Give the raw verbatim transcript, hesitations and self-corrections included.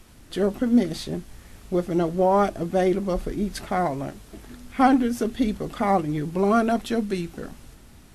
your permission with an award available for each caller. Hundreds of people calling you, blowing up your beeper.